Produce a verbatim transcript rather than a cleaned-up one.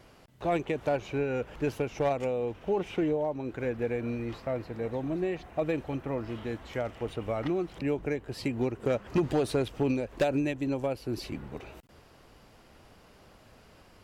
Ancheta își desfășoară cursul, eu am încredere în instanțele românești, avem control judiciar, pot să vă anunț. Eu cred că sigur că nu pot să spun, dar nevinovat sunt sigur.